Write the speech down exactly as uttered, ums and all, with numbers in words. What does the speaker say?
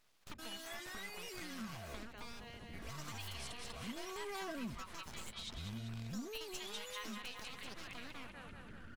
Pay attention, just pay attention.